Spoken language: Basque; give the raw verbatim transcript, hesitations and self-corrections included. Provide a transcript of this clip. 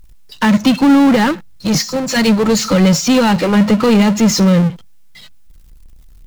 artikulu hura hizkuntzari buruzko lezioak emateko idatzi zuen.